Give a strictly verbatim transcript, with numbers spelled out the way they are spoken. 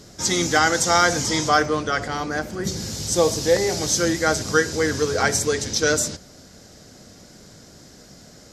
Team Dymatize and Team Bodybuilding dot com athlete. So today I'm going to show you guys a great way to really isolate your chest.